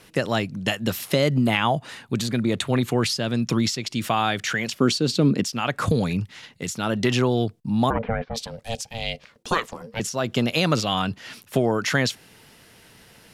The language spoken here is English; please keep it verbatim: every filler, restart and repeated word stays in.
that like that the FedNow, which is going to be a twenty-four seven, three sixty-five transfer system, it's not a coin. It's not a digital monetary system. It's a platform. It's like an Amazon for transfer.